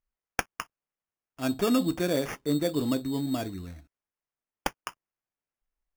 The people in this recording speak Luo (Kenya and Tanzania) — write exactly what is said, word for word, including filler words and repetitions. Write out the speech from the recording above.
Antonio Guterres en jagoro maduong' mar U N.